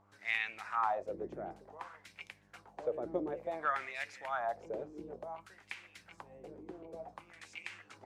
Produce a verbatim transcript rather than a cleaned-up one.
and the highs of the track. So if I put my finger on the X Y axis,